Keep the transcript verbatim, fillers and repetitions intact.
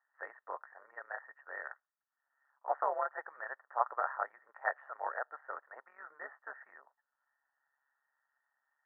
Facebook. Send me a message there. Also, I want to take a minute to talk about how you can catch some more episodes. Maybe you've missed a few.